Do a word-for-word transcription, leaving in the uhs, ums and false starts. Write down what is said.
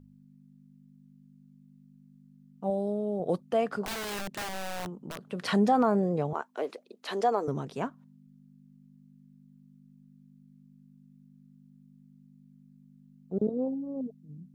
어 어때? 그거는 좀 뭐 좀 잔잔한 영화 아 이제 잔잔한 음악이야? 오.